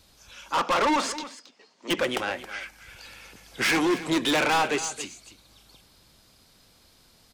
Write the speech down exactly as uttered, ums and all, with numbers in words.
А по-русски не понимаешь. Живут не для радости,